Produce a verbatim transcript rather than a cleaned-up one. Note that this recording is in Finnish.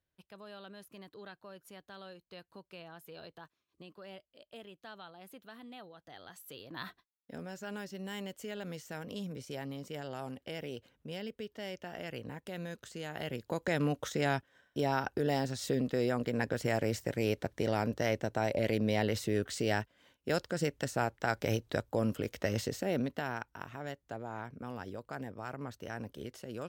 Ehkä voi olla myöskin, että urakoitsija, taloyhtiö kokee asioita niin kuin eri tavalla ja sitten vähän neuvotella siinä. Joo, mä sanoisin näin, että siellä missä on ihmisiä, niin siellä on eri mielipiteitä, eri näkemyksiä, eri kokemuksia ja yleensä syntyy jonkinnäköisiä ristiriitatilanteita tai erimielisyyksiä, jotka sitten saattaa kehittyä konflikteissa. Se ei mitään hävettävää. Me ollaan jokainen varmasti ainakin itse